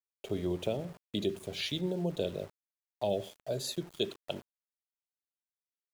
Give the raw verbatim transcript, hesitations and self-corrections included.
Toyota bietet verschiedene Modelle auch als Hybrid an.